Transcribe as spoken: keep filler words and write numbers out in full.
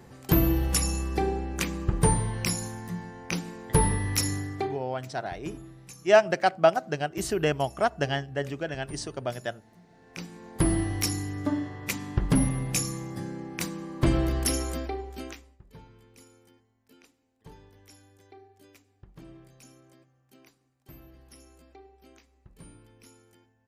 Wawancarai yang dekat banget dengan isu Demokrat dengan dan juga dengan isu kebangkitan.